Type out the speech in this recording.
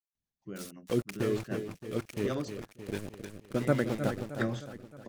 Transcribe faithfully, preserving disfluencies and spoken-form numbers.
acuerdo, ¿no? Ok, Voy a buscar. ok, ok. Digamos, Déjame, déjame. Contame, contame, contame. digamos,